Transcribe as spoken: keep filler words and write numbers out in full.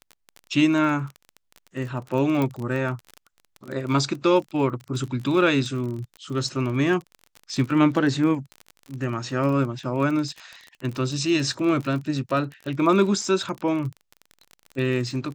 China, eh, Japón o Corea. Eh, más que todo por, por su cultura y su, su gastronomía. Siempre me han parecido demasiado, demasiado buenos. Entonces sí, es como mi plan principal. El que más me gusta es Japón. Eh, siento